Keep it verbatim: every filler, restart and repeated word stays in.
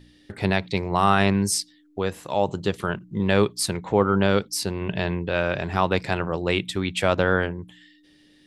connecting lines with all the different notes and quarter notes and and uh, and how they kind of relate to each other. And